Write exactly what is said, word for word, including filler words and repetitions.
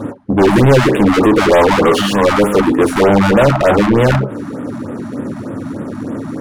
Burdinarekin lotuta dagoen prozesu arrazorik ez dagoena, agian